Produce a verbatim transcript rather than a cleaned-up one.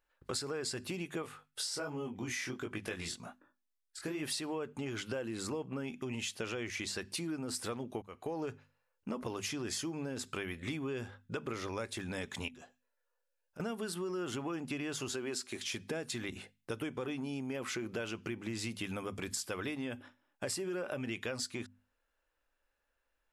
посылая сатириков в самую гущу капитализма. Скорее всего, от них ждали злобной, уничтожающей сатиры на страну Кока-Колы, но получилась умная, справедливая, доброжелательная книга. Она вызвала живой интерес у советских читателей, до той поры не имевших даже приблизительного представления о североамериканских